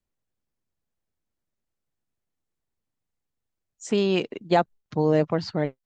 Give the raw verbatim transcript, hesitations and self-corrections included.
Sí, ya pude, por suerte.